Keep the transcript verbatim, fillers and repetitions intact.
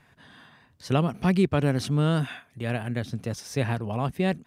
Selamat pagi pada anda semua. Diharap anda sentiasa sihat walafiat